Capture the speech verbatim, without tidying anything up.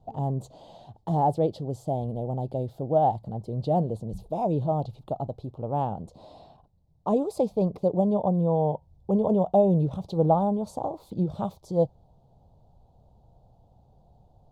And uh, as Rachel was saying, you know, when I go for work and I'm doing journalism, it's very hard if you've got other people around. I also think that when you're on your when you're on your own, you have to rely on yourself. You have to